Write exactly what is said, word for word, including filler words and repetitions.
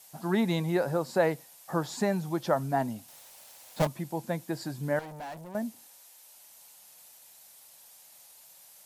After reading, he'll, he'll say, her sins which are many. Some people think this is Mary Magdalene.